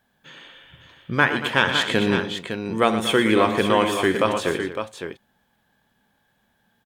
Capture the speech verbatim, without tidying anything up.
Matty Cash can, can run through you like a knife through butter.